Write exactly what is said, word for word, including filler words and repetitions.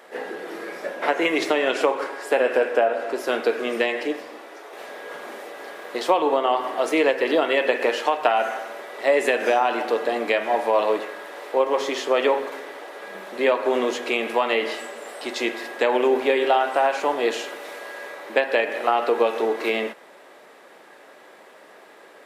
Hát én is nagyon sok szeretettel köszöntök mindenkit, és valóban az élet egy olyan érdekes határ helyzetbe állított engem avval, hogy orvos is vagyok, diakónusként van egy kicsit teológiai látásom, és beteg látogatóként